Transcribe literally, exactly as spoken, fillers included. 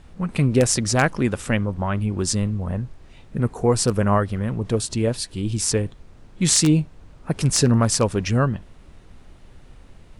One can guess exactly the frame of mind he was in when, in the course of an argument with Dostoevsky, he said, "You see, I consider myself a German."